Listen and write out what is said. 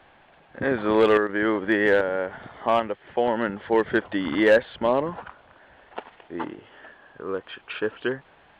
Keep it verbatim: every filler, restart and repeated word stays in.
Here's a little review of the uh, Honda Foreman four fifty E S model, the electric shifter.